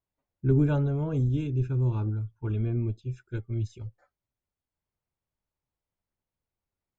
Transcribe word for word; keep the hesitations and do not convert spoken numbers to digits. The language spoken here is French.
Le Gouvernement y est défavorable, pour les mêmes motifs que la commission.